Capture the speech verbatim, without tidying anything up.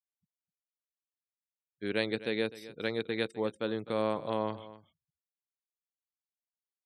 Ő rengeteget, rengeteget volt velünk a, a